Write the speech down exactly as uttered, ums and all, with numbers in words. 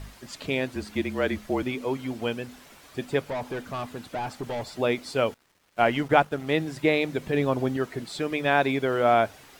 It's Kansas getting ready for the O U women to tip off their conference basketball slate. So uh, you've got the men's game, depending on when you're consuming that, either uh,